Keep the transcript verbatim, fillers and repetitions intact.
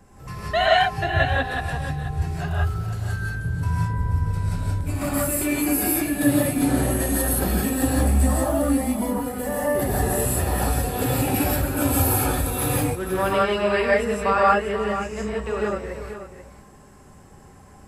good morning guys, बाल